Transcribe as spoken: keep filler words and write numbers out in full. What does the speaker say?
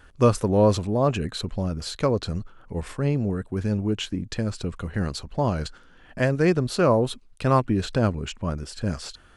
Thus, the laws of logic supply the skeleton or framework within which the test of coherence applies, and they themselves cannot be established by this test.